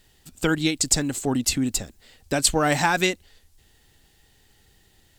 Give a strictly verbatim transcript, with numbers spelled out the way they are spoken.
thirty-eight to ten to forty-two to ten. That's where I have it.